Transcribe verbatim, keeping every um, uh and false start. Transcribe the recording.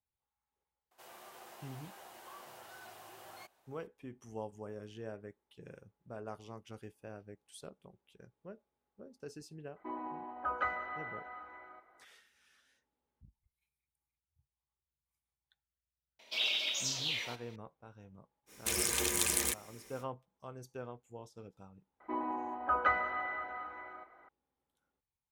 Mhm. Ouais, puis pouvoir voyager avec euh, ben, l'argent que j'aurais fait avec tout ça. Donc, euh, ouais, ouais, c'est assez similaire. Mm. Mais bon. Mhm, pareillement, pareillement, pareillement. Ben, en espérant, en espérant pouvoir se reparler.